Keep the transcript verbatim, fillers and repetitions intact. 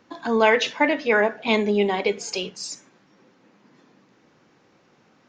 a large part of Europe and the United States.